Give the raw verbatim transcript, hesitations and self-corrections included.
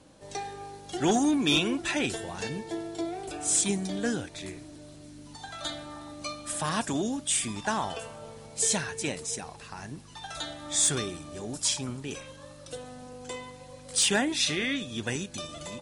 如鸣佩环，心乐之。伐竹取道，下见小潭，水游清冽。泉石以为底，